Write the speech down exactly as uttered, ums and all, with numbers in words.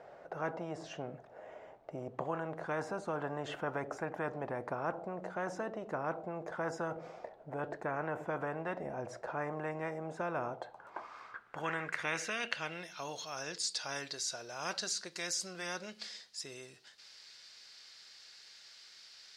Radieschen. Die Brunnenkresse sollte nicht verwechselt werden mit der Gartenkresse. Die Gartenkresse wird gerne verwendet als Keimlinge im Salat. Brunnenkresse kann auch als Teil des Salates gegessen werden. Sie